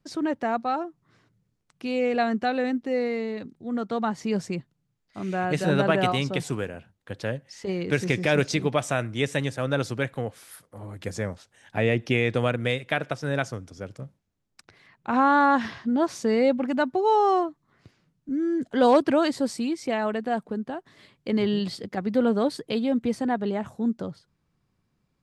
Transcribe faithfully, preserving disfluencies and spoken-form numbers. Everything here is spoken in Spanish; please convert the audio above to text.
es una etapa que lamentablemente uno toma sí o sí. Onda, Es de una andar etapa de que tienen que baboso. superar, ¿cachai? Sí, Pero es sí, que el sí, sí, cabro chico sí. pasan diez años a onda lo superas como, "Uf, oh, ¿qué hacemos? Ahí hay que tomar me- cartas en el asunto, ¿cierto? Ah, no sé, porque tampoco... mm, lo otro, eso sí, si ahora te das cuenta, en Ujú. el s- capítulo dos ellos empiezan a pelear juntos.